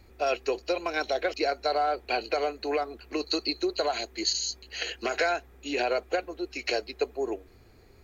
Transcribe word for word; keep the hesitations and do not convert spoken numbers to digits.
uh, dokter mengatakan di antara bantalan tulang lutut itu telah habis. Maka diharapkan untuk diganti tempurung.